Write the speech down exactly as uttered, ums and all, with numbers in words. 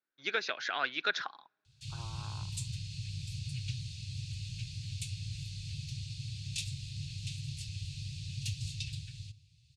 一个小时啊，一个场啊。